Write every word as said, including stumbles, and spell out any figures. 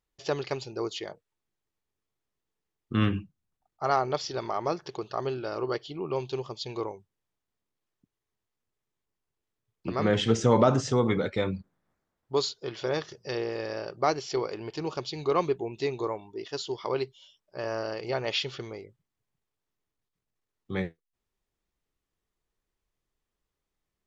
تعمل كام سندوتش يعني. امم انا عن نفسي لما عملت كنت عامل ربع كيلو اللي هو مئتين وخمسين جرام. تمام. ماشي، بس هو بعد السوا بيبقى كام؟ بص الفراخ آه بعد السواء ال مئتين وخمسين جرام بيبقوا مئتين جرام، بيخسوا حوالي آه يعني عشرين في المية.